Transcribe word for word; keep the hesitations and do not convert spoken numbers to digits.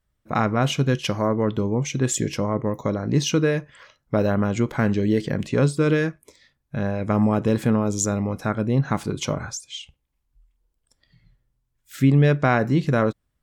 اول شده، چهار بار دوم شده، سی و چهار بار کالنلیست شده و در مجموع پنجاه و یک امتیاز داره و معدل فیلم از نظر منتقدین هفتاد و چهار هستش. فیلم بعدی که در